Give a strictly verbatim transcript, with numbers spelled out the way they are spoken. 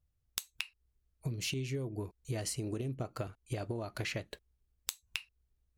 Omushaija ogwo yasingura empaka yaaba owa kashatu.